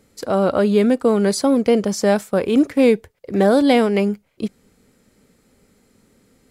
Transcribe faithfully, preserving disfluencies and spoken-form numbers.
og, og hjemmegående, så er hun den, der sørger for indkøb, madlavning.